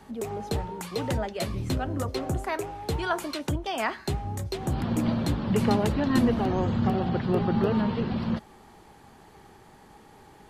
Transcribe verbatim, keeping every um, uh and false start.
tujuh puluh sembilan ribu dan lagi ada diskon dua puluh persen. Yuk langsung klik linknya ya. Dikawal aja nanti kalau kalau berdua-berdua nanti